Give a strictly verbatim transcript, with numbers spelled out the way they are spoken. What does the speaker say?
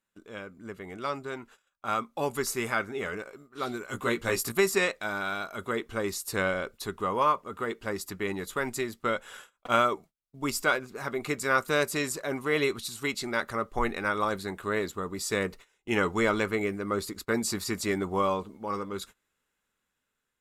uh, living in London. Um, obviously had, you know, London, a great place to visit, uh, a great place to, to grow up, a great place to be in your twenties. But uh, we started having kids in our thirties, and really it was just reaching that kind of point in our lives and careers where we said, you know, we are living in the most expensive city in the world, one of the most